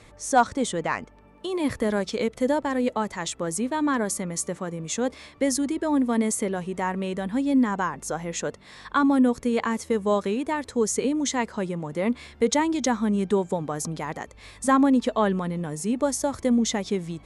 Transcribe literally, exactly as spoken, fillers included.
ساخته شدند. این اختراع که ابتدا برای آتشبازی و مراسم استفاده می‌شد، به زودی به عنوان سلاحی در میدان‌های نبرد ظاهر شد. اما نقطه عطف واقعی در توسعه موشک‌های مدرن به جنگ جهانی دوم باز می‌گردد. زمانی که آلمان نازی با ساخت موشک وی